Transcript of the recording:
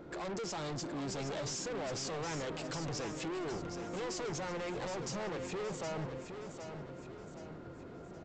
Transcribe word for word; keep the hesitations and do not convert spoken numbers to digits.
on designs using a similar ceramic composite fuel, and also examining an alternate fuel form.